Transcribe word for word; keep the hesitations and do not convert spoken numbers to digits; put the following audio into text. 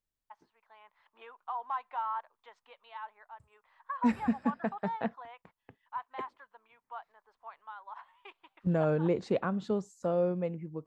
We can mute. Oh my god, just get me out of here. Unmute. I hope you have a wonderful day. Click. I've mastered the mute button at this point in my life. No, literally, I'm sure so many people